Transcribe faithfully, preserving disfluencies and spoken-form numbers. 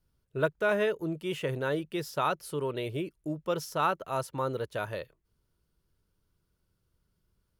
लगता है उनकी शहनाई के सात सुरों ने ही, ऊपर सात आसमान रचा है